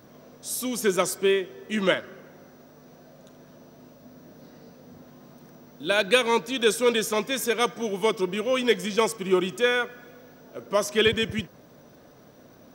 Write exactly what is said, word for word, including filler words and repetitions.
sous ses aspects humains. La garantie des soins de santé sera pour votre bureau une exigence prioritaire parce que les députés